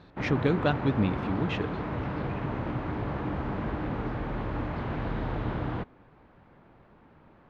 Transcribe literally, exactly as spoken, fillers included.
You shall go back with me if you wish it.